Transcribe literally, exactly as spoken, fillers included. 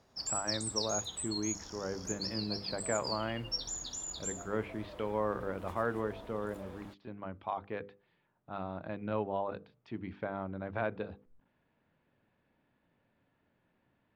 times the last two weeks where I've been in the checkout line at a grocery store or at a hardware store, and I've reached in my pocket uh, and no wallet to be found. And I've had to